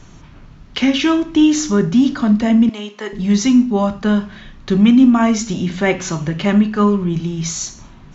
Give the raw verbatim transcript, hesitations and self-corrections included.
Casualties were decontaminated using water to minimize the effects of the chemical release.